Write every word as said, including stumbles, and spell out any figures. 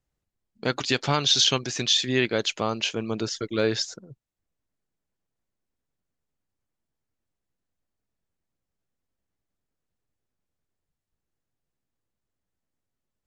Ja gut, Japanisch ist schon ein bisschen schwieriger als Spanisch, wenn man das vergleicht.